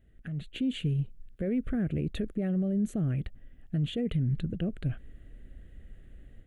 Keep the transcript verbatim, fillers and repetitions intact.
and Chi-Chi very proudly took the animal inside and showed him to the doctor.